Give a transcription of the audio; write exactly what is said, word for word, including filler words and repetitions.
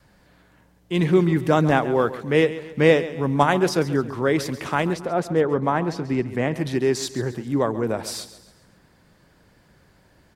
in whom you've done that work. May it, may it remind us of your grace and kindness to us. May it remind us of the advantage it is, Spirit, that you are with us.